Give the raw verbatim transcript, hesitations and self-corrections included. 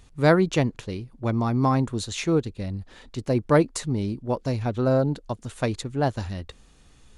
Very gently, when my mind was assured again, did they break to me what they had learned of the fate of Leatherhead.